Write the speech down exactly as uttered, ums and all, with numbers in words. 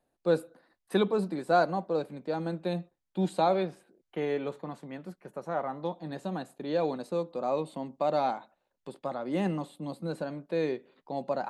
Pues sí lo puedes utilizar, ¿no? Pero definitivamente tú sabes que los conocimientos que estás agarrando en esa maestría o en ese doctorado son para, pues para bien, no, no es necesariamente como para,